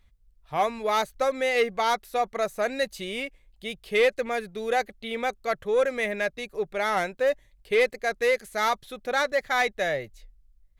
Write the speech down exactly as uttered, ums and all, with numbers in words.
हम वास्तवमे एहि बातसँ प्रसन्न छी कि खेत मजदूरक टीमक कठोर मेहनतिक उपरान्त खेत कतेक साफ सुथरा देखाइत अछि।